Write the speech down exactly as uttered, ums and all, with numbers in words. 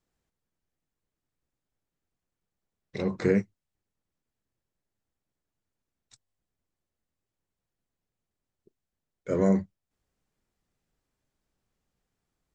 اوكي. تمام.